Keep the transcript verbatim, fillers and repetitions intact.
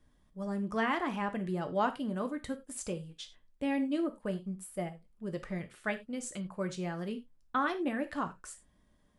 "Well, I'm glad I happened to be out walking and overtook the stage," their new acquaintance said, with apparent frankness and cordiality. "I'm Mary Cox."